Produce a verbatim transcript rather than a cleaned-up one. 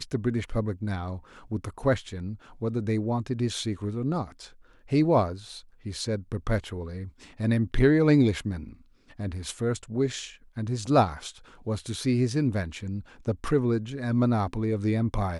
the British public now with the question whether they wanted his secret or not. He was, he said perpetually, an imperial Englishman, and his first wish and his last was to see his invention the privilege and monopoly of the empire.